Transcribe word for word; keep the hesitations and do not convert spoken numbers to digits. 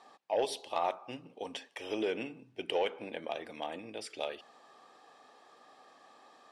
Ausbraten und Grillen bedeuten im Allgemeinen das Gleiche.